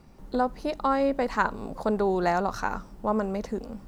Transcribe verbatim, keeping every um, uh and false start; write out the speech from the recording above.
แล้วพี่อ้อยไปถามคนดูแล้วเหรอคะว่ามันไม่ถึง